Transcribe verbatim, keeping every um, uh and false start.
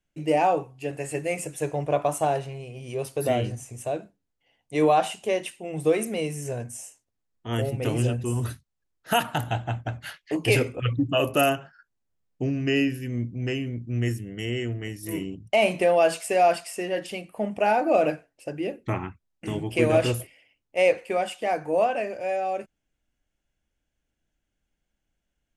ideal de antecedência pra você comprar passagem e hospedagem, Sim. assim, sabe? Eu acho que é tipo uns dois meses antes, Ah, ou um então eu mês já tô. antes. O Eu já tô. quê? Falta um mês e meio, um mês e meio, um mês Hum, e. É, então eu acho que você, eu acho que você já tinha que comprar agora, sabia? Tá. Então eu vou Porque eu cuidar pra. acho, é, porque eu acho que agora é a hora